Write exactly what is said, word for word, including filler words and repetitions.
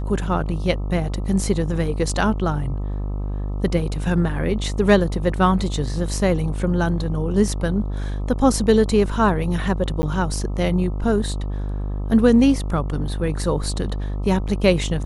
could hardly yet bear to consider the vaguest outline. The date of her marriage, the relative advantages of sailing from London or Lisbon, the possibility of hiring a habitable house at their new post, and when these problems were exhausted, the application of